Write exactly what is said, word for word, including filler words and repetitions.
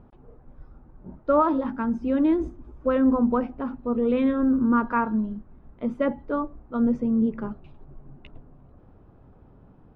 Todas las canciones fueron compuestas por Lennon-McCartney, excepto donde se indica.